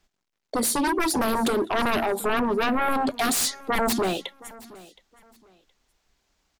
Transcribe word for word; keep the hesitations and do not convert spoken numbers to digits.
The city was named in honor of one Reverend S. Rensmade.